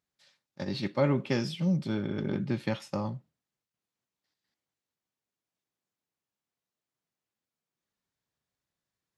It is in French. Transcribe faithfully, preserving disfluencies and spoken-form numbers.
Heu, j'ai pas l'occasion de de faire ça.